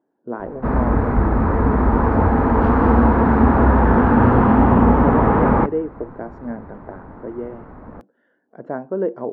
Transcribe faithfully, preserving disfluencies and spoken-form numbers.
หลายองค์กรไม่ได้โฟกัสงานต่างๆก็แย่นะครับอาจารย์ก็เลยเอา